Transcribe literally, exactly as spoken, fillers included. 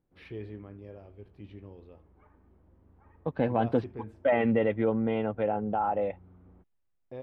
scesi in maniera vertiginosa. Ok, quanto Andassi si può pens- spendere più o meno per andare? Eh,